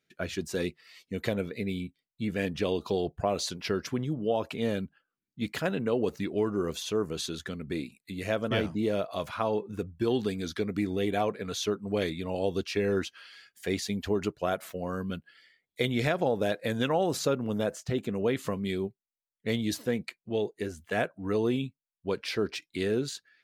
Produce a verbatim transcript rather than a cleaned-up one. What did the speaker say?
I should say, you know, kind of any evangelical Protestant church, when you walk in, you kind of know what the order of service is going to be. You have an yeah. idea of how the building is going to be laid out in a certain way, you know, all the chairs facing towards a platform, and and you have all that. And then all of a sudden, when that's taken away from you and you think, well, is that really what church is?